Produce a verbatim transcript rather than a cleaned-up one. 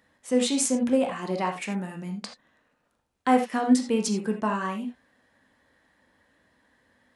so she simply added after a moment, "I've come to bid you goodbye."